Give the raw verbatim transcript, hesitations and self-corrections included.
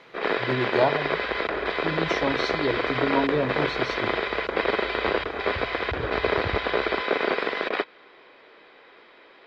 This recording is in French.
Dès le garde, Élie Chauncey a été demandé en concession.